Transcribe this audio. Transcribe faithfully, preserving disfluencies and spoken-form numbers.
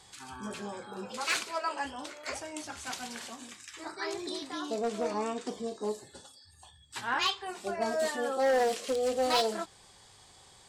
Mag-notebook. Bakit walang ano? Saan yung saksakan nito? Saksakan dito. Tawag na ang tekniko. Ha? Microphone. Microphone.